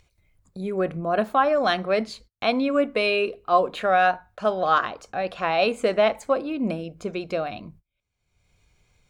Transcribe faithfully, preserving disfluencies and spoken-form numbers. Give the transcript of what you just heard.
You would modify your language and you would be ultra polite, okay? So that's what you need to be doing.